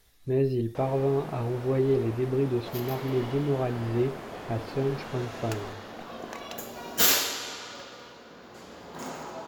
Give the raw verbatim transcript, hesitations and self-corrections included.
Mais il parvint à envoyer les débris de son armée démoralisée à Sung Chang-fang.